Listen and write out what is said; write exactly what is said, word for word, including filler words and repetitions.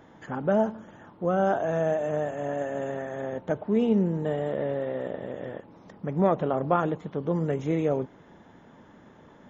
شعبها وتكوين مجموعة الأربعة التي تضم نيجيريا